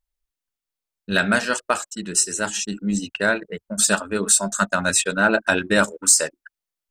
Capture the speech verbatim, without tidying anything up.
La majeure partie de ses archives musicales est conservée au Centre international Albert Roussel.